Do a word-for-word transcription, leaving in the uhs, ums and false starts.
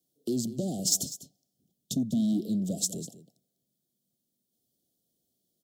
is best to be invested.